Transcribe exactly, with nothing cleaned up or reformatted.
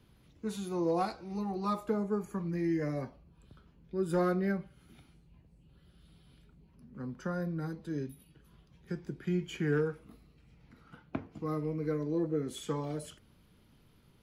This is a little leftover from the uh, lasagna. I'm trying not to hit the peach here. So I've only got a little bit of sauce.